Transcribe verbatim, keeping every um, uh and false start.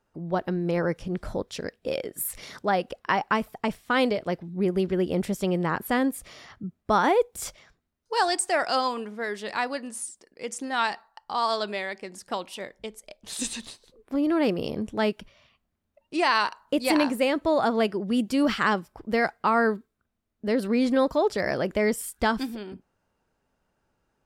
what American culture is. Like, I, I, I find it like really, really interesting in that sense. But well, it's their own version. I wouldn't, it's not all Americans' culture. It's, well, you know what I mean? Like, yeah, it's yeah. an example of like, we do have, there are, there's regional culture. Like there's stuff mm-hmm.